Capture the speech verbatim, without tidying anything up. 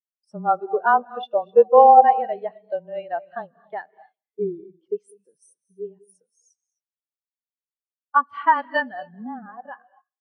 som övergår allt förstånd. Bevara era hjärtan och era tankar i Kristus Jesus. Att Herren är nära.